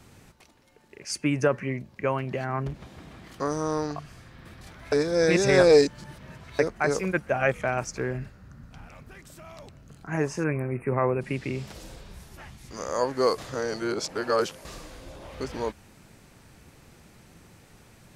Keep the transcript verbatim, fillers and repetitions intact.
speeds up your going down. Um. Yeah, yeah. Like, yep, I yep. seem to die faster. I don't think so. Right, this isn't gonna be too hard with a P P. Nah, I've got hand this. That guy's with my.